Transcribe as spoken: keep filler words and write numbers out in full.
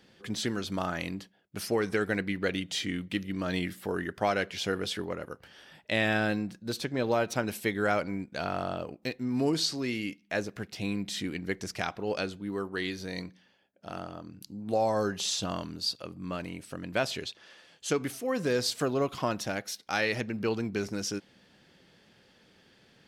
consumer's mind before they're going to be ready to give you money for your product, your service, or whatever. And this took me a lot of time to figure out, and uh, mostly as it pertained to Invictus Capital, as we were raising um, large sums of money from investors. So before this, for a little context, I had been building businesses.